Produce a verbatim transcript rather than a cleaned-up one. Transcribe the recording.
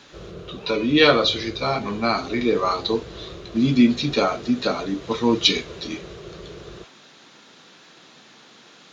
Tuttavia la società non ha rilevato l'identità di tali progetti.